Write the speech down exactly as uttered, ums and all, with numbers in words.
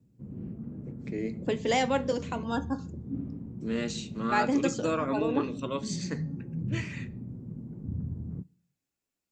اوكي فلفلايه برضو وتحمرها. ماشي، ما بعدين تقولي تسلق خضار عموما المكرونه. وخلاص.